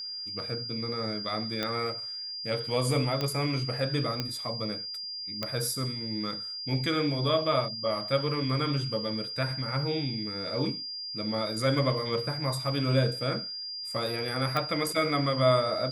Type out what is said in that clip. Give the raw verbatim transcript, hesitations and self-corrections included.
مش بحب ان انا يبقى عندي انا، يعني كنت بهزر معاك بس انا مش بحب يبقى عندي صحاب بنات. بحس م- ممكن الموضوع ب- بعتبره ان انا مش ببقى مرتاح معاهم قوي، لما زي ما ببقى مرتاح مع اصحابي الولاد، فاهم؟ فيعني انا حتى مثلا لما